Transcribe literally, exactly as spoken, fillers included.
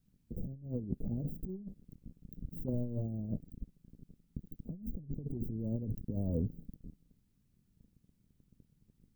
primarily attached to. So, uh, I'm just going to put this right up guys.